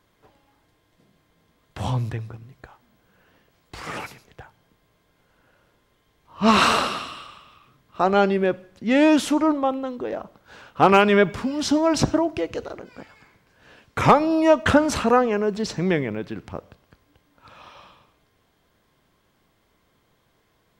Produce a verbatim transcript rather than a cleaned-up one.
포함된 겁니까? 물론입니다. 아, 하나님의 예수를 만난 거야. 하나님의 품성을 새롭게 깨달은 거야. 강력한 사랑 에너지, 생명 에너지를 받은 거야.